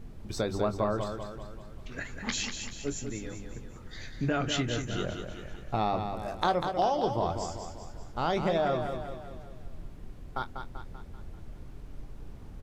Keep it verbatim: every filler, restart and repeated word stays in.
Besides wet bars? Listen to you. No, she does not. Yeah. Um, out of all of us, I have... I, I,